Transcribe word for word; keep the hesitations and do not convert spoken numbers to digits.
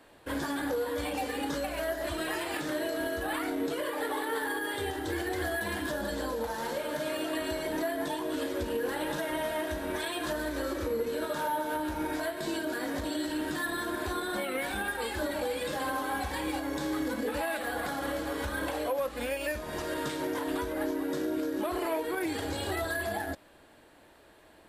Lilit. Marugay.